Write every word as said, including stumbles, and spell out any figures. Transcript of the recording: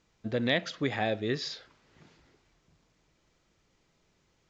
The next we have is